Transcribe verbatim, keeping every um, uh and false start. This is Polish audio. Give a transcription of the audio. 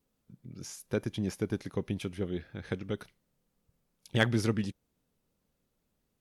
stety czy niestety tylko pięciodrzwiowy hatchback. Jakby zrobili